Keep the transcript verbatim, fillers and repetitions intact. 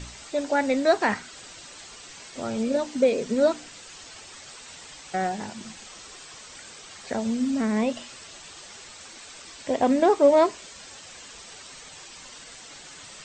Liên quan đến nước à? Vòi nước, bể nước, à, chống mái, cái ấm nước đúng không?